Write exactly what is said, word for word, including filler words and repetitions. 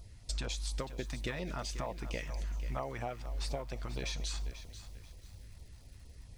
just stop it again and start again. Now we have starting conditions.